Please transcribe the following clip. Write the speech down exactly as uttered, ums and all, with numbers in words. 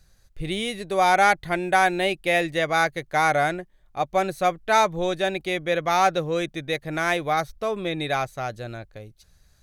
Fridge द्वारा ठंडा नहि कएल जयबाक कारण अपन सबटा भोजनकेँ बर्बाद होइत देखनाइ वास्तवमे निराशाजनक अछि।